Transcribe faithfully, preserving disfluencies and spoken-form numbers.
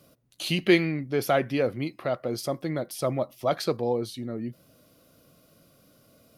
keeping this idea of meat prep as something that's somewhat flexible is, you know, you